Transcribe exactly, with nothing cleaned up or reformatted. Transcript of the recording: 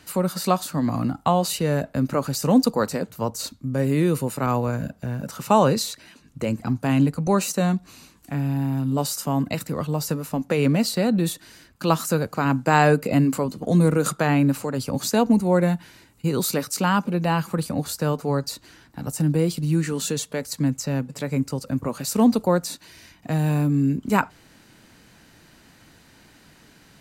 voor de geslachtshormonen. Als je een progesterontekort hebt, wat bij heel veel vrouwen uh, het geval is, denk aan pijnlijke borsten, uh, last van, echt heel erg last hebben van P M S, hè, dus klachten qua buik en bijvoorbeeld onderrugpijnen voordat je ongesteld moet worden, heel slecht slapen de dagen voordat je ongesteld wordt. Nou, dat zijn een beetje de usual suspects met uh, betrekking tot een progesterontekort. Um, ja.